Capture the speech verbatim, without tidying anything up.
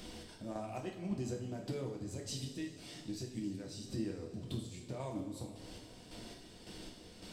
Euh, avec nous, des animateurs des activités de cette université euh, pour tous du Tarn, nous sommes